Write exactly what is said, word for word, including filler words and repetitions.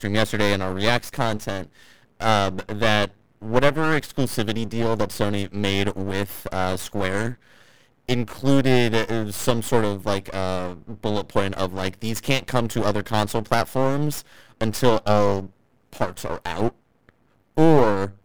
stream yesterday in our Reacts content, uh, that whatever exclusivity deal that Sony made with uh, Square included uh, some sort of like uh, bullet point of like these can't come to other console platforms until all parts are out, or